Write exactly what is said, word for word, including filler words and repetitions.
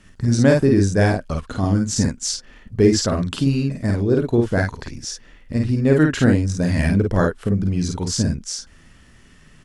His method is that of common sense, based on keen analytical faculties, and he never trains the hand apart from the musical sense.